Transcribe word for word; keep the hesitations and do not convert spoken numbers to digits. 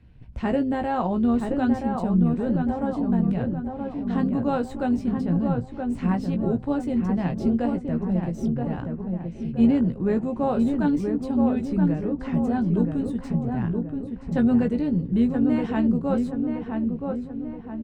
다른 나라 언어 수강 신청률은 떨어진 반면 한국어 수강 신청은 사십오 퍼센트나 증가했다고 밝혔습니다. 이는 외국어 수강 신청률 증가로 가장 높은 수치입니다. 전문가들은 미국 내 한국어